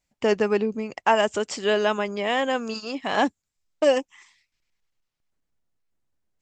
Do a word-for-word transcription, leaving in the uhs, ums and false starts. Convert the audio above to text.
Todo volumen a las ocho de la mañana, mi hija.